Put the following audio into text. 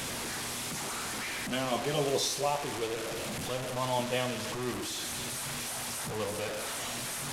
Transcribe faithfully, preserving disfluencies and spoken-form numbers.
Now get a little sloppy with it. Let it run on down these grooves a little bit.